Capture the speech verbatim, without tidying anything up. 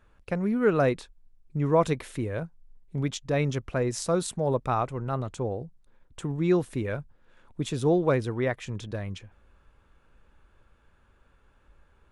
Can we relate neurotic fear, in which danger plays so small a part or none at all, to real fear, which is always a reaction to danger?